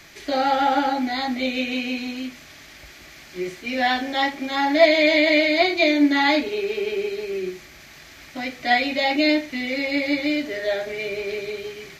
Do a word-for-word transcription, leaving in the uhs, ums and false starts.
Sonani Szívemnek ne legyen nehéz, hogy te idegen földre mész.